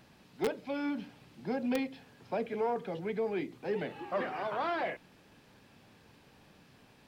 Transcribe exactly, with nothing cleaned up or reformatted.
Good food, good meat. Thank you, Lord, because we're going to eat. Amen. Okay. All right.